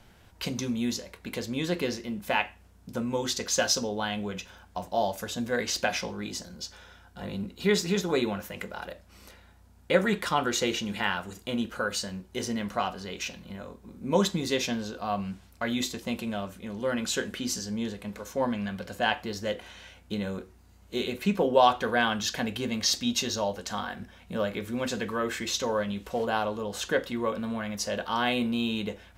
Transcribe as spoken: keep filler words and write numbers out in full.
can do music, because music is in fact the most accessible language of all for some very special reasons. I mean, here's, here's the way you want to think about it. Every conversation you have with any person is an improvisation. You know, most musicians um, are used to thinking of, you know, learning certain pieces of music and performing them, but the fact is that, you know, if people walked around just kind of giving speeches all the time, you know, like if you went to the grocery store and you pulled out a little script you wrote in the morning and said, I need